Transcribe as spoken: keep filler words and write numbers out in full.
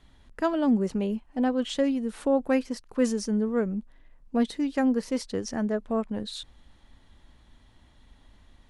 Come along with me, and I will show you the four greatest quizzes in the room, my two younger sisters and their partners.